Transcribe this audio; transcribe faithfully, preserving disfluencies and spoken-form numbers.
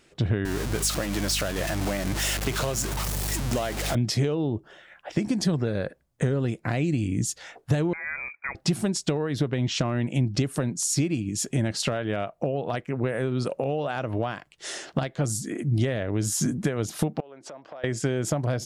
who that screened in Australia and when, because like until I think until the early eighties, they were different stories were being shown in different cities in Australia, all like where it was all out of whack. Like, because yeah, it was there was football in some places, some places